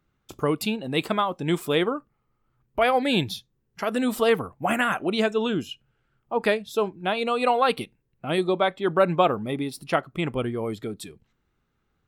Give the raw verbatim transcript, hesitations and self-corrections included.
protein and they come out with the new flavor, by all means, try the new flavor. Why not? What do you have to lose? Okay, so now you know you don't like it. Now you go back to your bread and butter. Maybe it's the chocolate peanut butter you always go to.